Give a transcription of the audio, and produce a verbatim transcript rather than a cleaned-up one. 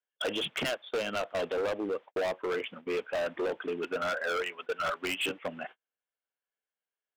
I just can't say enough how the level of cooperation that we have had locally within our area, within our region, from the